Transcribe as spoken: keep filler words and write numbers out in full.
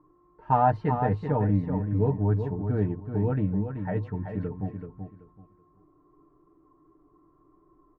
他现在效力于德国球队柏林台球俱乐部。